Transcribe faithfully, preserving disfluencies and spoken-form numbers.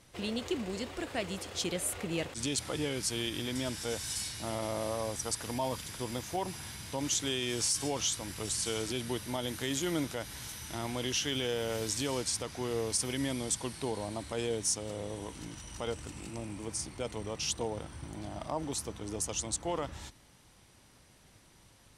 клиники будет проходить через сквер. Здесь появятся элементы, э, скажем, малых архитектурных форм, в том числе и с творчеством. То есть здесь будет маленькая изюминка. Мы решили сделать такую современную скульптуру. Она появится порядка двадцать пятого — двадцать шестого августа, то есть достаточно скоро.